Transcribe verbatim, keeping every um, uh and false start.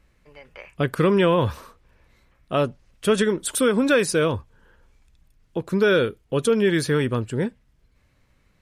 했는데. 아, 그럼요. 아, 저 지금 숙소에 혼자 있어요. 어, 근데 어쩐 일이세요, 이 밤중에?